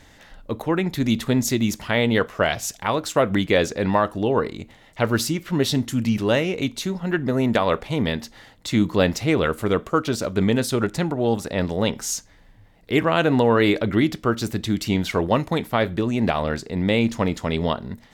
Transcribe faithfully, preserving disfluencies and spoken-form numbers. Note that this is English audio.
According to the Twin Cities Pioneer Press, Alex Rodriguez and Mark Laurie have received permission to delay a two hundred million dollars payment to Glenn Taylor for their purchase of the Minnesota Timberwolves and Lynx. A-Rod and Laurie agreed to purchase the two teams for one point five billion dollars in May twenty twenty-one.